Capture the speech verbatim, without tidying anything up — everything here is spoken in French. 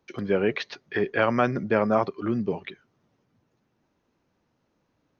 Unverricht et Hermann Bernhard Lundborg.